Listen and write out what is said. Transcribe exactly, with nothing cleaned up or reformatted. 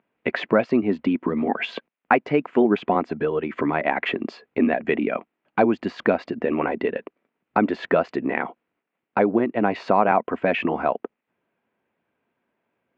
expressing his deep remorse. I take full responsibility for my actions in that video. I was disgusted then when I did it. I'm disgusted now. I went and I sought out professional help.